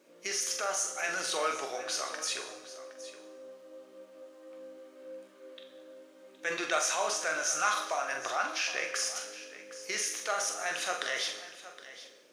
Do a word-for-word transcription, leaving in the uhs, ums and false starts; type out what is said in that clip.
ist das eine Säuberungsaktion. Wenn du das Haus deines Nachbarn in Brand steckst, ist das ein Verbrechen.